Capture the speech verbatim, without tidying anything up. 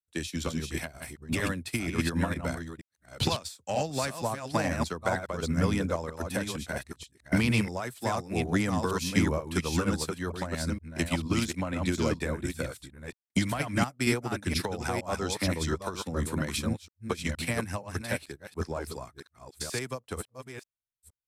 issues on your behalf, guaranteed or your money back. Plus, all LifeLock plans are backed by the Million Dollar Protection Package, meaning LifeLock will reimburse you up to the limits of your plan if you lose money due to identity theft. You might not be able to control how others handle your personal information, but you can help protect it with LifeLock. Save up to